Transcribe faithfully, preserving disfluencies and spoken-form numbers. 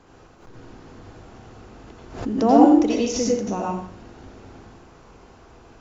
дом тридцать два